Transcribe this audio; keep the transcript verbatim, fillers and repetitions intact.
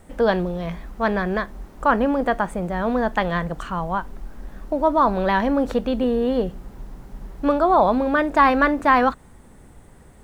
เตือนมึงไงวันนั้นอะก่อนที่มึงจะตัดสินใจว่ามึงจะแต่งงานกับเขาอะกูก็บอกมึงแล้วให้มึงคิดดีๆมึงก็บอกว่ามึงมั่นใจมั่นใจว่า